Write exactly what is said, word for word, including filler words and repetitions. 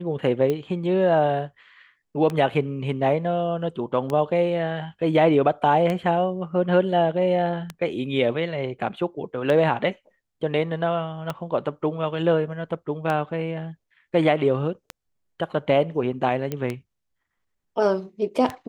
cũng thấy vậy, hình như là gu âm nhạc hiện hiện nay nó nó chú trọng vào cái à, cái giai điệu bắt tai hay sao, hơn hơn là cái à, cái ý nghĩa với lại cảm xúc của lời bài hát đấy, cho nên là nó nó không có tập trung vào cái lời mà nó tập trung vào cái à, cái giai điệu hơn. Chắc là trend của hiện tại là như vậy. Ờ thì chắc